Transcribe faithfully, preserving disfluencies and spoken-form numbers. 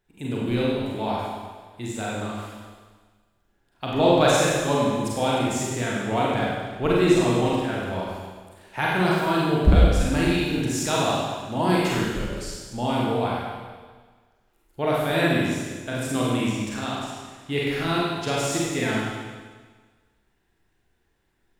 in the wheel of life. Is that enough? A blog by Seth Godin inspired me to sit down and write about what it is I want out of life. How can I find more purpose and maybe even discover my true purpose, my why? What I found is that it's not an easy task. You can't just sit down